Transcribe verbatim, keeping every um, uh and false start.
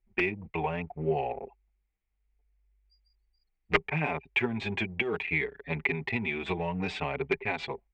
big blank wall. The path turns into dirt here and continues along the side of the castle.